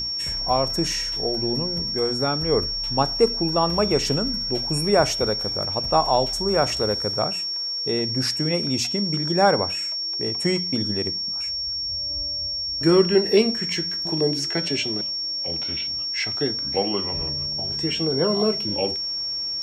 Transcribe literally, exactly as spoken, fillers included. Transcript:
artış olduğunu gözlemliyorum. Madde kullanma yaşının dokuzlu yaşlara kadar, hatta altılı yaşlara kadar e, düştüğüne ilişkin bilgiler var. Ve TÜİK bilgileri bunlar. Gördüğün en küçük kullanıcısı kaç yaşında? altı yaşında. Şaka yapıyorsun. Vallahi ben öyle. altı yaşında ne anlar ki? altı